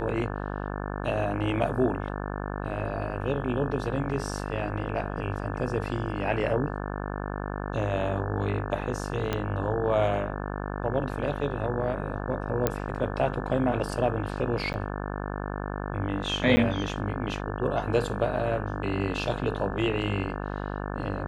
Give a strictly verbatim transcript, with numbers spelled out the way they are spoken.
ايه يعني مقبول. آه غير لورد اوف ذا رينجز يعني لا الفانتازيا فيه عالية قوي. آه وبحس ان هو هو برضه في الاخر هو هو, هو الفكرة بتاعته قايمة على الصراع بين الخير والشر، مش ايوه مش مش بتدور احداثه بقى بشكل طبيعي. آه